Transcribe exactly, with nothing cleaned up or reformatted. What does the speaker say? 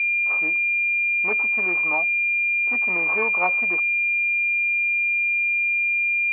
Puis, méticuleusement, toute une géographie de